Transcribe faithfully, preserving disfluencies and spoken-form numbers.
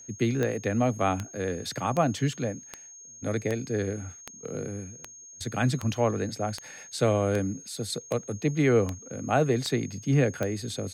et billede af, at Danmark var øh, skrabere end Tyskland, når det galt øh, øh, altså grænsekontrol og den slags. Så, øh, så, så, og, og det bliver jo meget velset i de her kredse, så